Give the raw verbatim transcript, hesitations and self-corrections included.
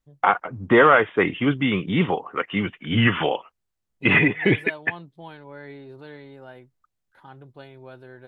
I, dare I say, he was being evil. Like he was evil. Yeah, there's that one point where he's literally like contemplating whether to